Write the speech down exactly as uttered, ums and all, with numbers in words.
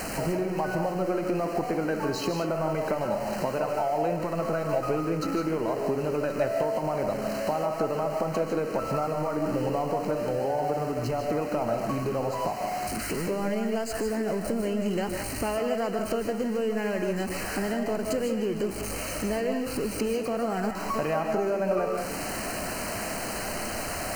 മൊബൈലിൽ മതിമറന്ന് കളിക്കുന്ന കുട്ടികളുടെ ദൃശ്യമല്ല നാം ഈ കാണുന്നത്. പകരം ഓൺലൈൻ പഠനത്തിനായി മൊബൈൽ റേഞ്ച് തേടിയുള്ള കുരുന്നുകളുടെ നെട്ടോട്ടമാണിത്. പാലാ തിരുനാട് പഞ്ചായത്തിലെ പതിനാലാം വാർഡിൽ മൂന്നാം തോട്ടിലെ നൂറോളം വരുന്ന വിദ്യാർത്ഥികൾക്കാണ് ഈ ദുരവസ്ഥ. ഓൺലൈൻ ക്ലാസ് കൂടാൻ ഒട്ടും റേഞ്ചില്ല. പകല് റബ്ബർ തോട്ടത്തിൽ പോയിരുന്നാണ് പഠിക്കുന്നത്. അന്നേരം കുറച്ച് റേഞ്ച് കിട്ടും, എന്നാലും തീരെ കുറവാണ്. രാത്രികാലങ്ങളിൽ